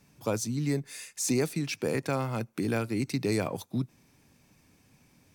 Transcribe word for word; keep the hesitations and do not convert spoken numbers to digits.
Brasilien. Sehr viel später hat Bela Reti, der ja auch gut